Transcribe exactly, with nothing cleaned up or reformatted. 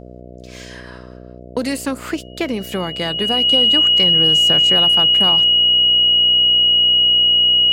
Och du som skickar din fråga, du verkar ha gjort din research och i alla fall pratat